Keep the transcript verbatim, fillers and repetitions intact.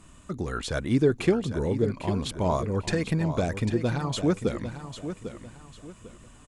Smugglers had either killed Grogan on the spot or taken him back into the house with them.